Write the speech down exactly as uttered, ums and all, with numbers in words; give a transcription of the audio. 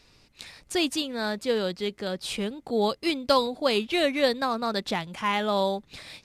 最近呢，就有这个全国运动会热热闹闹的展开咯。